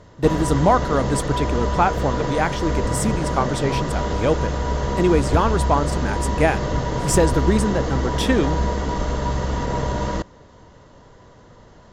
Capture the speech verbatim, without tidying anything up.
that it is a marker of this particular platform that we actually get to see these conversations out in the open. Anyways, Jan responds to Max again. He says the reason that number two